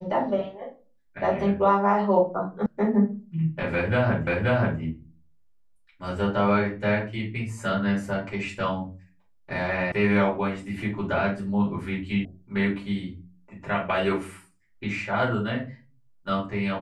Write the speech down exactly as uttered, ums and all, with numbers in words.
Ainda bem, né? Dá tempo de É, lavar a roupa. é verdade, verdade. Mas eu tava até aqui pensando nessa questão. É, teve algumas dificuldades, mo- eu vi que meio que de trabalho fechado, né? Não tem